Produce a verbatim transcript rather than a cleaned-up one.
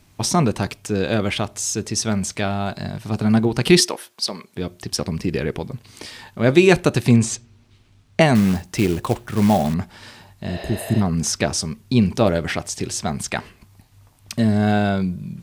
rasande takt översatts till svenska författaren Agota Kristoff, som vi har tipsat om tidigare i podden. Och jag vet att det finns en till kortroman på franska som inte har översatts till svenska.